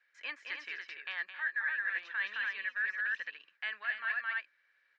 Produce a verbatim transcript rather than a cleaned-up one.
Institute and partnering with a Chinese university, and what might... might